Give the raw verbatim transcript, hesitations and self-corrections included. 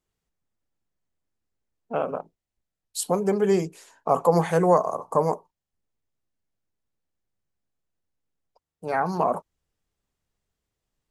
لا لا، عثمان ديمبلي ارقامه حلوه، ارقامه. يا عم،